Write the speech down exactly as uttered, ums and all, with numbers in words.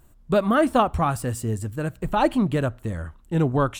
But my thought process is if that if, if I can get up there in a workshop